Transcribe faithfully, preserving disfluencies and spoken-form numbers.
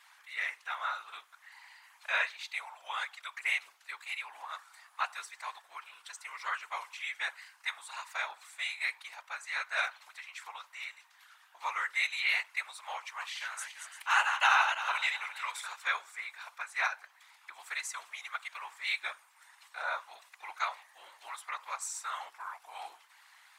E aí, tá maluco? A gente tem o Luan aqui do Grêmio, eu queria o Luan. Matheus Vital do Corinthians, tem o Jorge Valdívia, temos o Rafael Veiga aqui, rapaziada, muita gente falou dele. O valor dele é, temos uma última chance. Ararara, ele não trouxe o Rafael Veiga, rapaziada. Eu vou oferecer o mínimo aqui pelo Veiga. Uh, vou colocar um, um bônus por atuação, por gol.